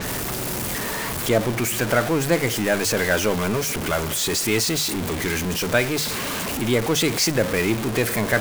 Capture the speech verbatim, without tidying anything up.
Και από τους τετρακόσιες δέκα χιλιάδες εργαζόμενους του κλάδου της εστίασης, είπε ο κ. Μητσοτάκης, οι διακόσιοι εξήντα περίπου τέθηκαν